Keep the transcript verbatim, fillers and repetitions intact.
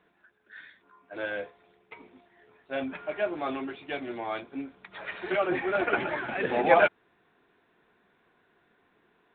And uh, then I gave her my number, she gave me mine, and to be honest, without